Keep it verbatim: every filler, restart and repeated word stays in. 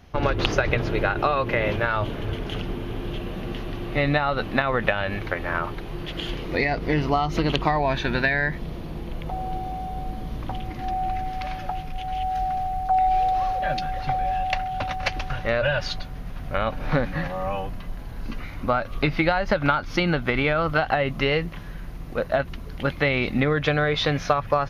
how much seconds we got. Oh, okay, now. And now that now we're done for now. But yeah, here's the last look at the car wash over there. Yeah, not too bad. Not yep. the best. Well. World. But if you guys have not seen the video that I did with, uh, with a newer generation soft gloss